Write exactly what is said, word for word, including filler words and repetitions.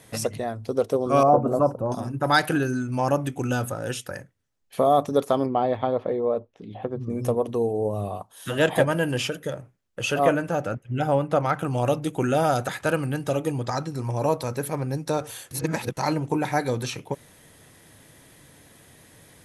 قصدك يعني تقدر تقوم اه، آه، المكتب بنفسك، بالظبط. اه، اه. انت معاك المهارات دي كلها فقشطه يعني. فتقدر تتعامل مع اي حاجة في اي وقت، الحتة ان انت م-م. برضو آه، ده غير ح- كمان ان الشركه الشركه اللي اه انت هتقدم لها وانت معاك المهارات دي كلها هتحترم ان انت راجل متعدد المهارات، وهتفهم ان انت ازاي بتتعلم كل حاجه، وده شيء كويس.